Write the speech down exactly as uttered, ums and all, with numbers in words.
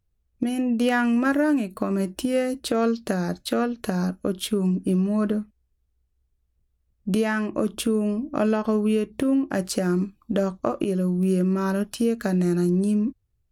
Min dyang ma rangi kome tye col tar col tar ocung i mwodo. Dyang ocung oloko wiye tung acam dok oilo wiye malo tye ka neno anyim.